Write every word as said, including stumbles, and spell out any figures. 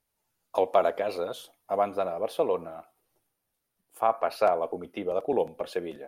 El pare Casas, abans d'anar a Barcelona, fa passar la comitiva de Colom per Sevilla.